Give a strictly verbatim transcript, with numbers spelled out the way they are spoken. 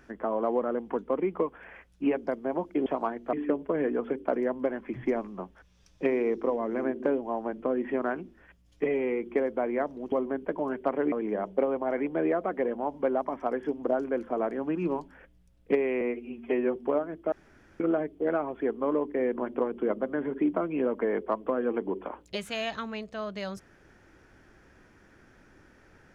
mercado laboral en Puerto Rico, y entendemos que mucha más esta visión, pues ellos se estarían beneficiando eh, probablemente de un aumento adicional eh, que les daría mutuamente con esta revisibilidad. Pero de manera inmediata queremos, ¿verdad?, pasar ese umbral del salario mínimo eh, y que ellos puedan estar en las escuelas haciendo lo que nuestros estudiantes necesitan y lo que tanto a ellos les gusta. Ese aumento de once